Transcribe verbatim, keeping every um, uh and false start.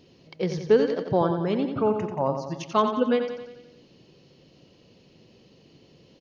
is built upon many protocols which complement